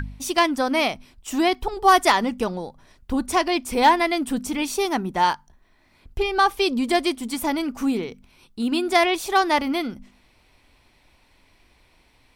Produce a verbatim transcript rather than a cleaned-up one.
시간 전에 주에 통보하지 않을 경우 도착을 제한하는 조치를 시행합니다. 필 머피 뉴저지 주지사는 구 일 이민자를 실어 나르는